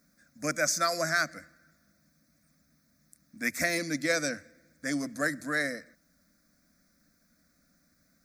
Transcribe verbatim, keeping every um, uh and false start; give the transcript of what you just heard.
But that's not what happened. They came together. They would break bread.